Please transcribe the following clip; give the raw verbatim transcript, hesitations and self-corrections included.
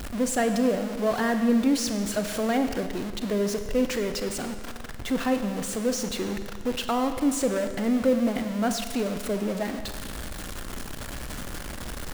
This idea will add the inducements of philanthropy to those of patriotism, to heighten the solicitude which all considerate and good men must feel for the event.